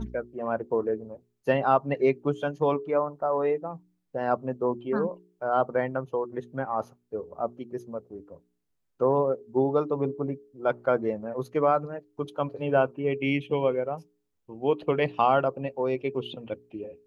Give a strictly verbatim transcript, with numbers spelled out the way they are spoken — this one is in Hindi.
करती है हमारे कॉलेज में। चाहे आपने एक क्वेश्चन सोल्व किया उनका होएगा, चाहे आपने दो किए हाँ। हो, आप रैंडम शॉर्ट लिस्ट में आ सकते हो, आपकी किस्मत हुई तो। तो गूगल तो बिल्कुल ही लक का गेम है। उसके बाद में कुछ कंपनीज आती है डी शो वगैरह, तो वो थोड़े हार्ड अपने ओए के क्वेश्चन रखती है।